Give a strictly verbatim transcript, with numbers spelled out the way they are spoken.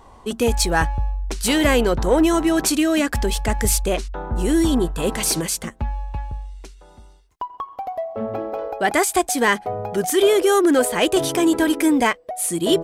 推定値は従来の糖尿病治療薬と比較して優位に低下しました。私たちは物流業務の最適化に取り組んだスリー